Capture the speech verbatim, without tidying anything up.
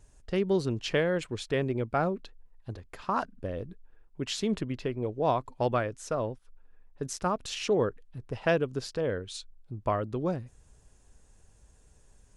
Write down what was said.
Tables and chairs were standing about, and a cot bed, which seemed to be taking a walk all by itself, had stopped short at the head of the stairs and barred the way.